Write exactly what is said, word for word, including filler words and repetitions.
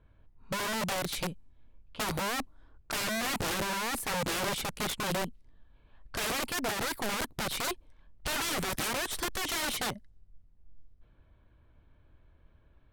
મને ડર છે કે હું કામના ભારને સંભાળી શકીશ નહીં, કારણ કે દરેક વાત પછી કેવળ વધારો જ થતો જાય છે.